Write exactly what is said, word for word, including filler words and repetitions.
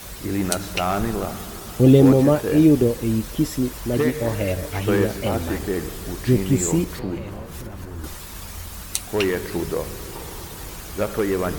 ili nastanila olemo ma iyudo ei Kisii ma ji ohero ahinya en Jo-Kisii. Koje čudo? Zato je